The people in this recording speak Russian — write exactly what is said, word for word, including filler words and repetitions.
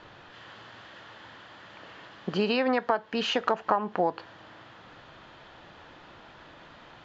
деревня подписчиков компот